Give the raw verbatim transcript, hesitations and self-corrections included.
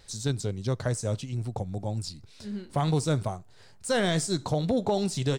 执政者你就开始要去应付恐怖攻击，嗯、防不胜防。再来是恐怖攻击的